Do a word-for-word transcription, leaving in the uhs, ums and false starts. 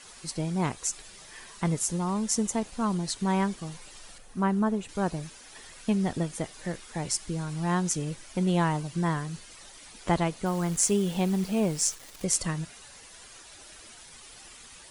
Tuesday next, and it's long since I promised my uncle, my mother's brother, him that lives at Kirkchrist beyond Ramsay in the Isle of Man, that I'd go and see him and his this time.